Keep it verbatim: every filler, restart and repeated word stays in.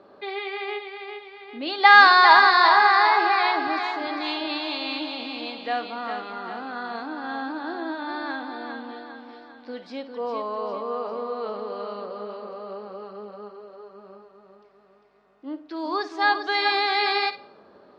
मिला है हुस्ने दवाम तुझको, तू सब